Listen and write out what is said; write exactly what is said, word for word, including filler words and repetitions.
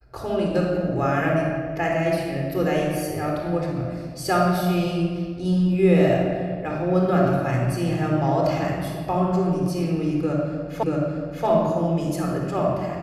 空灵的鼓啊，让你大家一群人坐在一起，然后通过什么香薰、音乐，然后温暖的环境，还有毛毯，去帮助你进入一个一个放空冥想的状态。